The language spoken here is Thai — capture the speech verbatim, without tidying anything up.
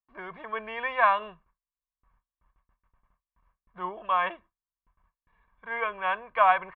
หรือพิมพ์วันนี้หรือยังรู้ไหมเรื่องนั้นกลายเป็น